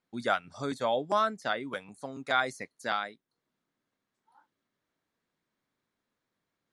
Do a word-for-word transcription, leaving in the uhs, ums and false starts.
有人去左灣仔永豐街食齋